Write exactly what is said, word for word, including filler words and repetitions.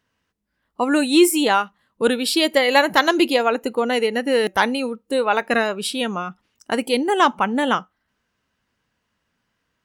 அவ்வளோ ஈஸியாக ஒரு விஷயத்தை எல்லோரும் தன்னம்பிக்கையை வளர்த்துக்கோன்னா இது என்னது தண்ணி ஊற்று வளர்க்குற விஷயமா? அதுக்கு என்னெல்லாம் பண்ணலாம்?